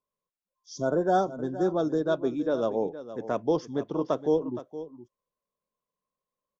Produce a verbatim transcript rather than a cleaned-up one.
Sarrera mendebaldera begira dago, eta bost metrotako luzera du.